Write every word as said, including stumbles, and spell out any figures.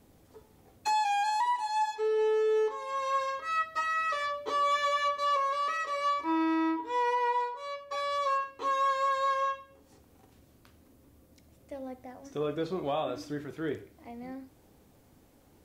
Still like that one. Still like this one? Wow, that's three for three. I know.